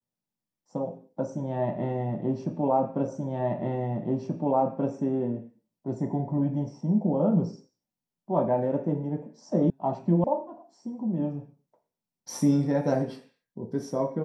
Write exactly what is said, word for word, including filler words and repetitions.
São, assim, é, é, é estipulado para assim, é, é, é estipulado para ser, para ser concluído em cinco anos. Pô, a galera termina com seis. Acho que o forma com cinco mesmo. Sim, verdade. O pessoal que eu